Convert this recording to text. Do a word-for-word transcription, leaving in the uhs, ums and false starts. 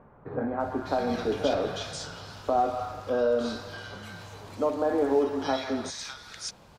And you have to challenge yourself. But um, not many horses have been